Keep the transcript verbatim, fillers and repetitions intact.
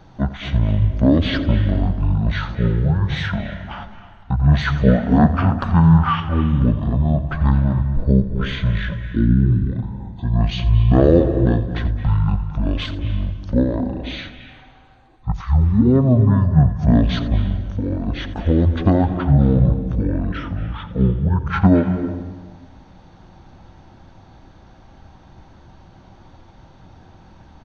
It's an investment idea for research. It is for educational and entertainment purposes only, and is not meant to be investment advice. If you want to need investment advice, contact your advisors or reach out.